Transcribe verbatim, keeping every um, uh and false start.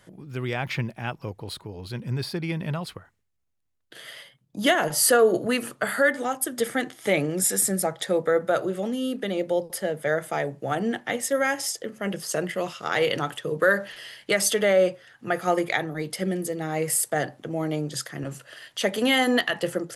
the reaction at local schools in, in the city and, and elsewhere? Yeah, so we've heard lots of different things since October, but we've only been able to verify one ICE arrest in front of Central High in October. Yesterday, my colleague Anne Marie Timmons and I spent the morning just kind of checking in at different